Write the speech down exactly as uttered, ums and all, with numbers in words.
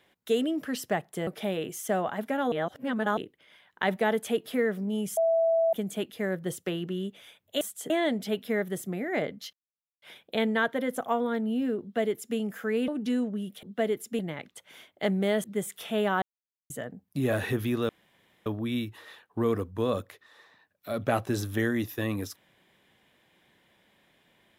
gaining perspective. Okay, so I've got to, I've got to take care of me so I can take care of this baby and take care of this marriage. And not that it's all on you, but it's being created. How do we, but it's being connect amidst this chaotic season. Yeah, Havilah, we wrote a book about this very thing. It's